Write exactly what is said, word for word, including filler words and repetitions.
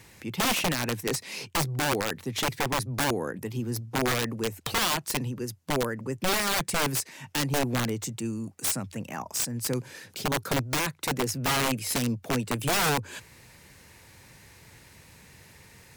reputation out of this, is bored, that Shakespeare was bored, that he was bored with plots and he was bored with narratives and he wanted to do something else. And so he will come back to this very same point of view